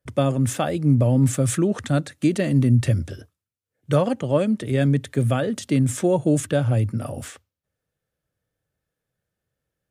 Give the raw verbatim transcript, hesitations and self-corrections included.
Feigenbaum verflucht hat, geht er in den Tempel. Dort räumt er mit Gewalt den Vorhof der Heiden auf.